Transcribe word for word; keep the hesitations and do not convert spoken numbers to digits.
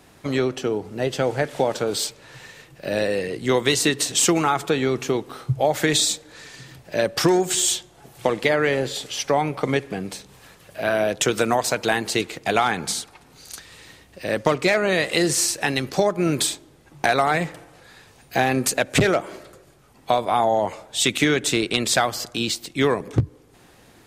You to NATO headquarters. Uh, your visit soon after you took office uh, proves Bulgaria's strong commitment uh, to the North Atlantic Alliance. Uh, Bulgaria is an important ally and a pillar of our security in Southeast Europe.